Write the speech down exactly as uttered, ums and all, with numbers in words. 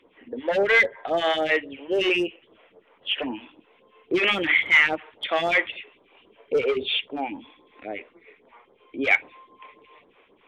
The motor uh, is really strong. Even on half charge, it is strong. Like, yeah.